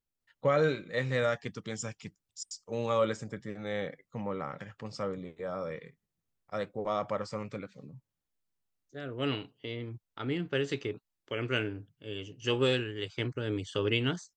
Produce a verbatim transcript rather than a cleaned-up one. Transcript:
¿Cuál es la edad que tú piensas que un adolescente tiene como la responsabilidad de- adecuada para usar un teléfono? Claro, bueno, eh, a mí me parece que, por ejemplo, en- eh, yo veo el ejemplo de mis sobrinas